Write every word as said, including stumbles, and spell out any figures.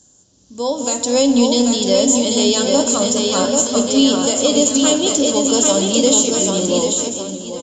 Both veteran union leaders and their younger counterparts agree that it is timely to focus on leadership renewal.